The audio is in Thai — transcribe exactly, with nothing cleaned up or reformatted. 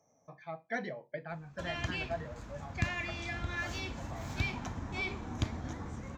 ครับก็เดี๋ยวไปตามนักแสดงให้แล้วก็เดี๋ยว